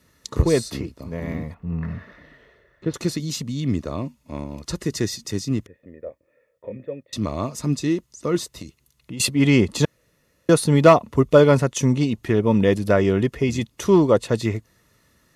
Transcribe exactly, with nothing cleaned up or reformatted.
쿠에티. 네. 음. 계속해서 이십이위입니다. 어, 차트에 재, 재진입했습니다. 검정 치마 삼 집 Thirsty. 이십일위 지났습니다. 볼빨간 사춘기 이피 앨범 레드 다이어리 페이지 이가 차지했고